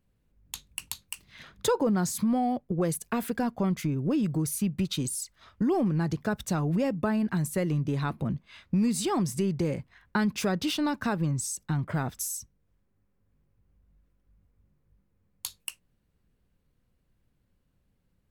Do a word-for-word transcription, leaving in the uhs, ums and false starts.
Togo na small West Africa country where you go see beaches. Lome na the capital where buying and selling dey happen. Museums dey there and traditional carvings and crafts.